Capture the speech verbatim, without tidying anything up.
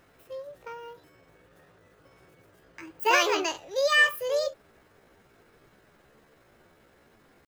じゃあね、We are sleep.